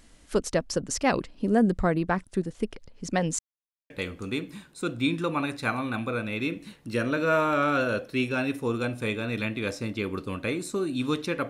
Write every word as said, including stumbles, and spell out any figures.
Footsteps of the scout, he led the party back through the thicket, his men అయి ఉంటుంది. So దీంట్లో మనకి channel number అనేది జనరల్గా త్రీ కానీ ఫోర్ కానీ ఫైవ్ కానీ ఇలాంటివి అసైన్ చేయబడుతూ ఉంటాయి. సో ఇవి వచ్చేటప్పుడు